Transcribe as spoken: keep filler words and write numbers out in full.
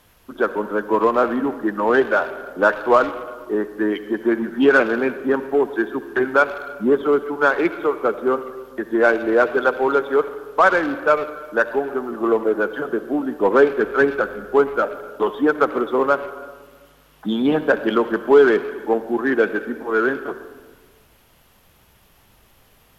lucha contra el coronavirus, que no es la, la actual, este, que se difieran en el tiempo, se suspendan, y eso es una exhortación que se le hace a la población para evitar la conglomeración de públicos, veinte, treinta, cincuenta, doscientas personas, quinientas, que es lo que puede concurrir a este tipo de eventos.